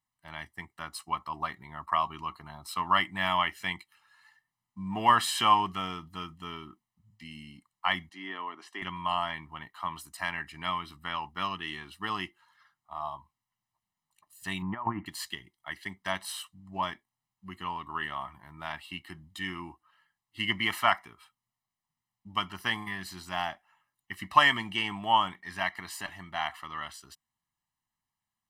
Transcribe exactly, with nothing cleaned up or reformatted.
And I think that's what the Lightning are probably looking at. So right now, I think more so the the the the idea or the state of mind when it comes to Tanner Jeannot's availability is really um, they know he could skate. I think that's what we could all agree on, and that he could do, he could be effective. But the thing is, is that if you play him in game one, is that going to set him back for the rest of the season?